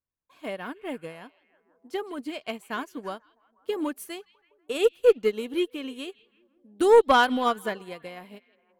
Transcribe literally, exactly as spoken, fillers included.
حیران رہ گیا جب مجھے احساس ہوا کہ مجھ سے ایک ہی ڈلیوری کے لیے دو بار معاوضہ لیا گیا ہے۔